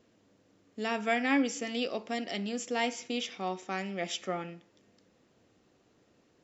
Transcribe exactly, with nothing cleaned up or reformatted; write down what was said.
Laverna recently opened a new Sliced Fish Hor Fun restaurant